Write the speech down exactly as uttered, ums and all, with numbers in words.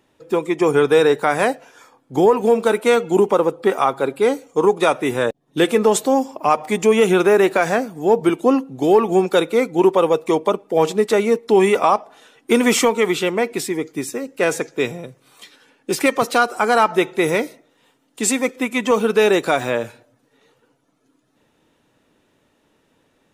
की जो हृदय रेखा है गोल घूम करके गुरु पर्वत पे आकर के रुक जाती है। लेकिन दोस्तों आपकी जो ये हृदय रेखा है वो बिल्कुल गोल घूम करके गुरु पर्वत के ऊपर पहुंचनी चाहिए, तो ही आप इन विषयों के विषय में किसी व्यक्ति से कह सकते हैं। इसके पश्चात अगर आप देखते हैं किसी व्यक्ति की जो हृदय रेखा है